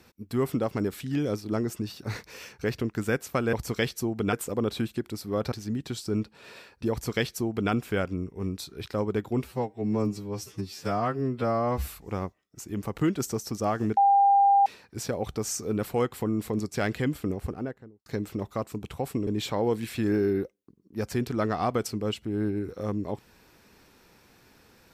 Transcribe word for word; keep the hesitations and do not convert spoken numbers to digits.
Dürfen darf man ja viel, also solange es nicht Recht und Gesetz verletzt, auch zu Recht so benannt, aber natürlich gibt es Wörter, die antisemitisch sind, die auch zu Recht so benannt werden. Und ich glaube, der Grund, warum man sowas nicht sagen darf oder es eben verpönt ist, das zu sagen mit ist ja auch das ein Erfolg von von sozialen Kämpfen, auch von Anerkennungskämpfen, auch gerade von Betroffenen. Wenn ich schaue, wie viel jahrzehntelange Arbeit zum Beispiel ähm, auch